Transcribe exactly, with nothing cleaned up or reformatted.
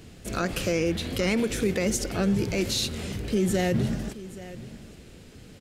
arcade game, which will be based on the H P Z